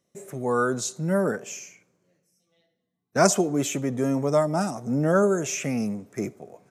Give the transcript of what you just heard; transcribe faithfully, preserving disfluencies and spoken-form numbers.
words nourish. That's what we should be doing with our mouth, nourishing people.